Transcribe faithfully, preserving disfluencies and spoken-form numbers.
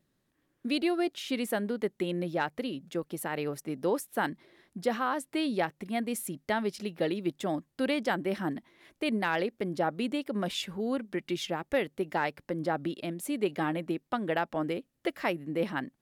Video ਵਿੱਚ ਸ਼੍ਰੀ ਸੰਧੂ ਤੇ ਤਿੰਨ ਯਾਤਰੀ, ਜੋ ਕਿ ਸਾਰੇ ਉਸ ਦੇ ਦੋਸਤ ਸਨ, ਜਹਾਜ਼ ਦੇ ਯਾਤਰੀਆਂ ਦੇ ਸੀਟਾਂ ਵਿਚਲੀ ਗਲੀ ਵਿੱਚੋਂ ਤੁਰੇ ਜਾਂਦੇ ਹਨ ਤੇ ਨਾਲੇ ਪੰਜਾਬੀ ਦੇ ਇੱਕ ਮਸ਼ਹੂਰ ਬ੍ਰਿਟਿਸ਼ ਰੈਪਰ ਤੇ ਗਾਇਕ ਪੰਜਾਬੀ ਐਮ ਸੀ ਦੇ ਗਾਣੇ ਦੇ ਭੰਗੜਾ ਪਾਉਂਦੇ ਦਿਖਾਈ ਦਿੰਦੇ ਹਨ।